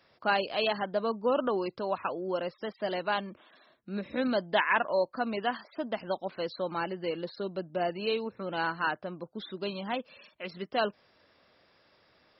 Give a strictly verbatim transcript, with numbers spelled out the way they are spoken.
kay ayaa haddaba goor dhaweyto waxa uu wareystay Salebaan Maxamed Dacar oo kamid ah saddexda qof ee Soomaalida ee la soo badbaadiyay wuxuuna haatanba ku sugan yahay cisbitaal